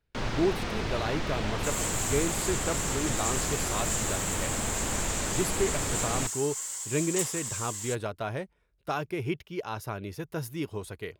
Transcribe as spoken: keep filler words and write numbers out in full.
اونٹ کی لڑائی کا مشق گیند سے ٹپ ہوئی لانس کے ساتھ کی جاتی ہے، جس کے اختتام کو رنگنے سے ڈھانپ دیا جاتا ہے تاکہ ہٹ کی آسانی سے تصدیق ہو سکے۔